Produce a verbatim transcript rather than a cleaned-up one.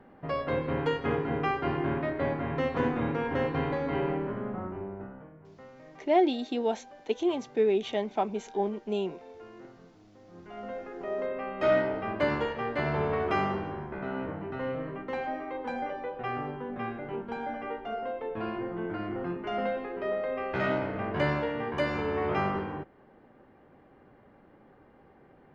Clearly, he was taking inspiration from his own name.